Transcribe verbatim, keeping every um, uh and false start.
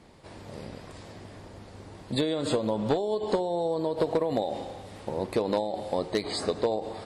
じゅうよん章の冒頭のところも今日のテキストと